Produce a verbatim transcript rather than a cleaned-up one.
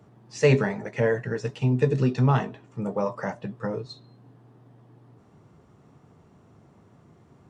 savouring the characters that came vividly to mind from the well-crafted prose.